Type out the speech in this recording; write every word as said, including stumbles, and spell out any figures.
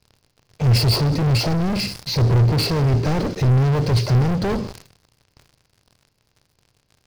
En sus últimos años se propuso editar el Nuevo Testamento